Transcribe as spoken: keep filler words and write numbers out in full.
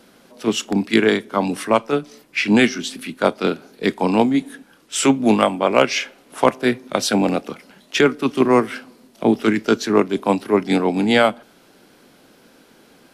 o scumpire camuflată și nejustificată economic sub un ambalaj foarte asemănător. Cer tuturor autorităților de control din România